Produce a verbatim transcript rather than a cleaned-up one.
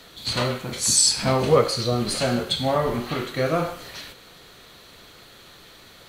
So that's how it works, as I understand it. Tomorrow we're going to put it together